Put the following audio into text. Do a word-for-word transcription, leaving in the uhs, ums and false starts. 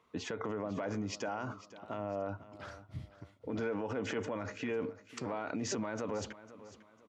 Ich glaube, wir waren beide nicht da. Äh, unter der Woche im Februar nach Kiel war nicht so meins, aber